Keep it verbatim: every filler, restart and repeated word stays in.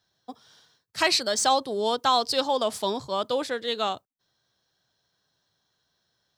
开始的消毒到最后的缝合都是这个